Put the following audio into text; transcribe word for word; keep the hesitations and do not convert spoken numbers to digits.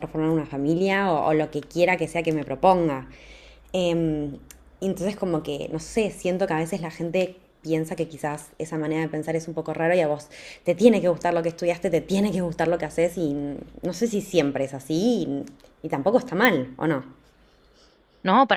formar una familia o, o lo que quiera que sea que me proponga. Eh, entonces como que, no sé, siento que a veces la gente piensa que quizás esa manera de pensar es un poco raro y a vos te tiene que gustar lo que estudiaste, te tiene que gustar lo que haces y no sé si siempre es así y, y tampoco está mal, ¿o no? No, para